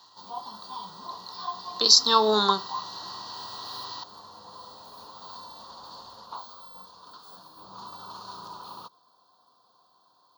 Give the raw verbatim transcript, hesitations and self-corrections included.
песня умы.